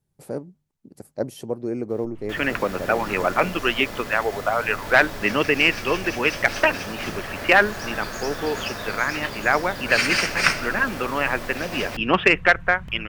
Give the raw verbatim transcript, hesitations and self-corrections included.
fue, me tafهمش برضه إيه اللي جرى له تاني في Cuando estamos القناة. evaluando proyectos de agua potable rural, de no tener dónde poder captar, ni superficial, ni tampoco subterránea el agua, y también se están explorando nuevas alternativas. Y no se descarta en